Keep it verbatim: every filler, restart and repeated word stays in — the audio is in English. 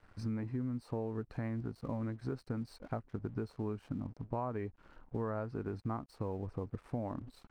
And the human soul retains its own existence after the dissolution of the body, whereas it is not so with other forms.